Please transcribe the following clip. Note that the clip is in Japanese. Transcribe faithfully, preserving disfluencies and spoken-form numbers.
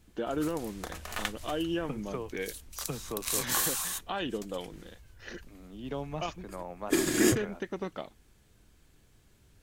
であれだもんね、あのアイアンマンってそうそうそうアイロンだもんね、うん、イーロンマスクのまあ伏線ってことか。